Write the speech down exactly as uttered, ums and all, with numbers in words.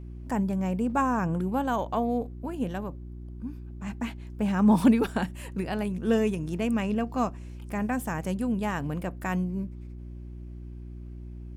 กันยังไงได้บ้างหรือว่าเราเอาอุ้ยเห็นแล้วแบบไปไปไปหาหมอดีกว่าหรืออะไรเลยอย่างนี้ได้ไหมแล้วก็การรักษาจะยุ่งยากเหมือนกับการ